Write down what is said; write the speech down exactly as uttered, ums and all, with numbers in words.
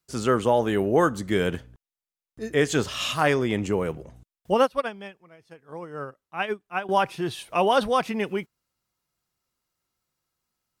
deserves all the awards good. It, it's just highly enjoyable. Well, that's what I meant when I said earlier. I, I watched this. I was watching it week